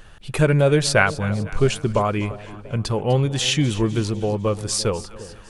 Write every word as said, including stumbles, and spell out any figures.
He cut another sapling and pushed the body until only the shoes were visible above the silt.